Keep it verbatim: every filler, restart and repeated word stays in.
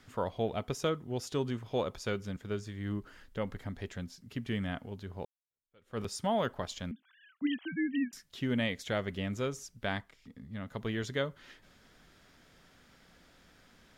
for a whole episode. We'll still do whole episodes, and for those of you who don't become patrons, keep doing that. We'll do whole. But for the smaller question, we used to do these Q and A extravaganzas back, you know, a couple of years ago.